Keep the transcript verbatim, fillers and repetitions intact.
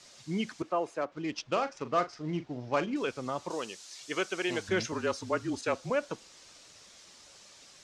Ник пытался отвлечь Дакса, Дакс Нику ввалил это на Апроне, и в это время Кэш вроде освободился от Мэтта.